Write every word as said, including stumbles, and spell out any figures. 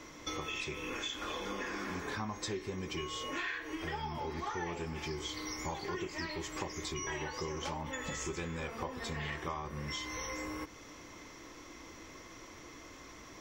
property. You cannot take images um, or record images of other people's property or what goes on within their property and their gardens.